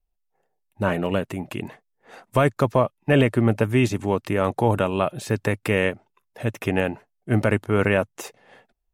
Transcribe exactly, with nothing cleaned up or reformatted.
Näin oletinkin. Vaikkapa neljäkymmentäviisivuotiaan kohdalla se tekee, hetkinen, ympäripyöriät